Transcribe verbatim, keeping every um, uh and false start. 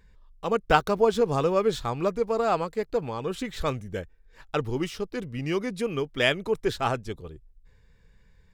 আমার টাকাপয়সা ভালোভাবে সামলাতে পারা আমাকে একটা মানসিক শান্তি দেয় আর ভবিষ্যতের বিনিয়োগের জন্য প্ল্যান করতে সাহায্য করে।